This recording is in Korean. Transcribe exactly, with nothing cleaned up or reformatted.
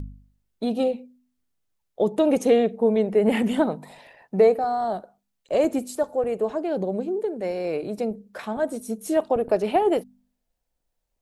이게 어떤 게 제일 고민되냐면 내가 애 뒤치다꺼리도 하기가 너무 힘든데 이젠 강아지 뒤치다꺼리까지 해야 돼.